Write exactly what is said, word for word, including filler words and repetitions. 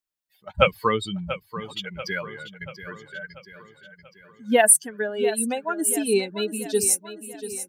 frozen, uh, frozen Daily. Yes, Kimberly, yes, you may want to see it. Maybe just, maybe just.